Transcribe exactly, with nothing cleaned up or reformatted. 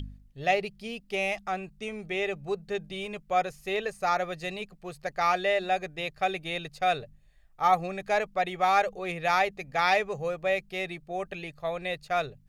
लड़िकीकेँ अन्तिम बेर बुध दिन परसेल सार्वजनिक पुस्तकालय लग देखल गेल छल आ हुनकर परिवार ओहि राति गाएब होबयके रिपोट लिखओने छल।